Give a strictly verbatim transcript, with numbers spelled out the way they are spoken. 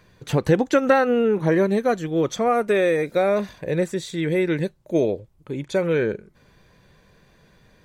저 대북전단 관련해가지고 청와대가 엔에스씨 회의를 했고 그 입장을